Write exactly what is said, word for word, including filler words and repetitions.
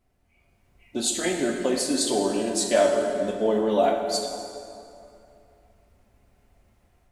The stranger placed his sword in its scabbard, and the boy relaxed.